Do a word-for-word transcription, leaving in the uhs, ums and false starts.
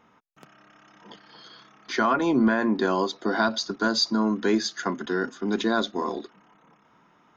Johnny Mandel's perhaps the best known bass trumpeter from the jazz world.